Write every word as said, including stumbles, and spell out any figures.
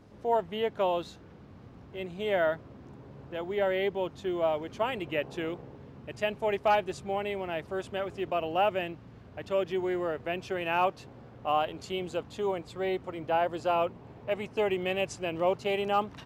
four vehicles in here that we are able to, uh, we're trying to get to. At ten forty-five this morning, when I first met with you about eleven, I told you we were venturing out uh, in teams of two and three, putting divers out every thirty minutes and then rotating them.